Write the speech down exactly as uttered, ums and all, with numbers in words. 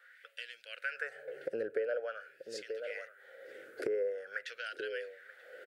lo importante en el penal, bueno, en el penal, bueno, que me choca de atrás.